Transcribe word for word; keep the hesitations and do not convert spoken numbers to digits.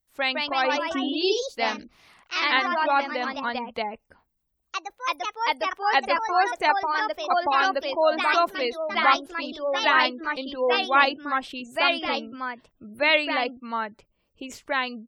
Francois released them and brought them on deck. At the first, at the first, at the first step upon the cold upon the cold surface, Bugsy sank into a white mushy something, very like mud. He sprang